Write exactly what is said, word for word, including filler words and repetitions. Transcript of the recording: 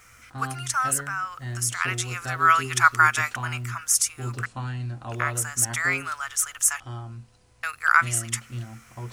Um, what can you tell us about the strategy so of the Rural Utah Project define, when it comes to we'll define a lot access of macros, during the legislative session? Um, so you're obviously and, you know, I'll